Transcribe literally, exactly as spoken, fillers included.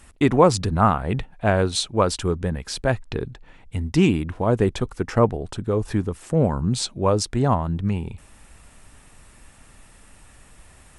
It was denied, as was to have been expected. Indeed, why they took the trouble to go through the forms was beyond me.